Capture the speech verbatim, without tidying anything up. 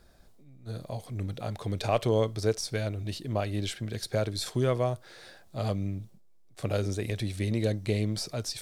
ne, auch nur mit einem Kommentator besetzt werden und nicht immer jedes Spiel mit Experte, wie es früher war. Ähm, von daher sind es natürlich weniger Games, als sie